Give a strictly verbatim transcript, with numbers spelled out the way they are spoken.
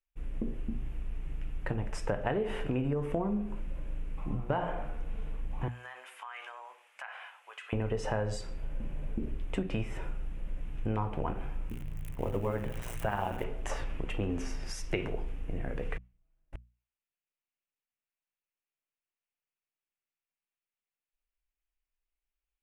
connects the alif, medial form, ba, and then final ta, which we notice has two teeth, not one, or the word thabit, which means stable in Arabic.